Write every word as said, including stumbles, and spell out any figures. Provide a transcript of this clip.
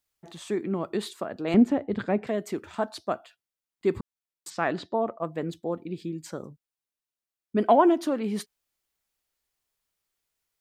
Sø nordøst for Atlanta et rekreativt hotspot. Det er på sejlsport og vandsport i det hele taget. Men overnaturlige historier